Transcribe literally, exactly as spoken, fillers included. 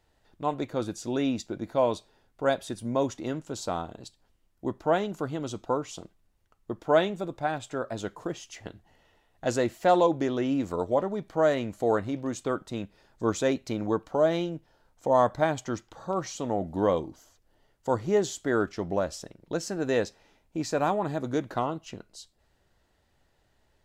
not because it's least, but because perhaps it's most emphasized. We're praying for him as a person. We're praying for the pastor as a Christian, as a fellow believer. What are we praying for in Hebrews thirteen, verse eighteen? We're praying for our pastor's personal growth, for his spiritual blessing. Listen to this. He said, I want to have a good conscience.